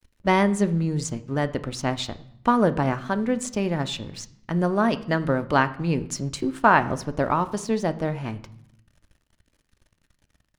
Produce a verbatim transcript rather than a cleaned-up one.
Bands of music led the procession, followed by a hundred state ushers and the like number of black mutes in two files with their officers at their head.